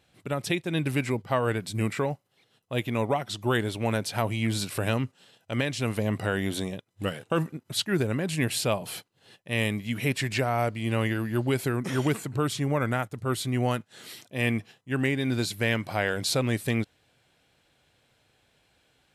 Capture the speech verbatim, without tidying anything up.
But now take that individual power at its neutral. Like, you know, Rock's great as one, that's how he uses it for him. Imagine a vampire using it. Right. Or screw that. Imagine yourself. And you hate your job, you know, you're you're with or you're with the person you want or not the person you want, and you're made into this vampire, and suddenly things